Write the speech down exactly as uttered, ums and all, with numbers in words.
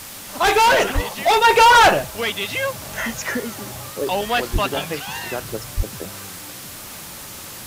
I got it! Wait, oh my god! Wait, did you? That's crazy. Wait, oh my fucking... You got this.